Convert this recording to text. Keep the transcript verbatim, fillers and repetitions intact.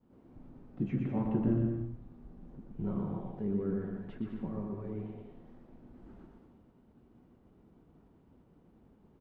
Did you talk to them? No, they were too far away.